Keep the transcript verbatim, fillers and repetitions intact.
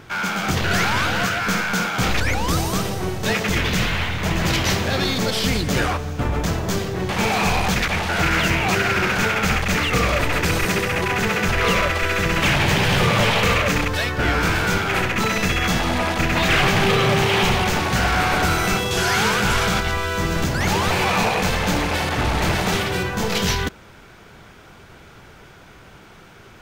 Thank you. Heavy machine gun. Thank you.